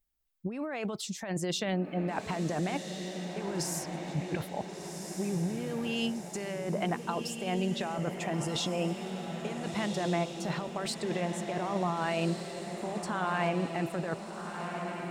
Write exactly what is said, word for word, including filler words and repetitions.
We were able to transition in that pandemic. It was beautiful. We really did an outstanding job of transitioning in the pandemic to help our students get online full time and for their